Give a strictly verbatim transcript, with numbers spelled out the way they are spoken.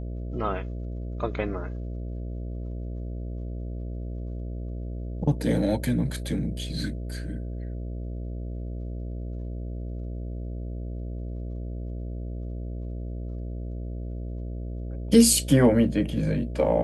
ない。関係ない。カーテンを開けなくても気づく。景色を見て気づいた。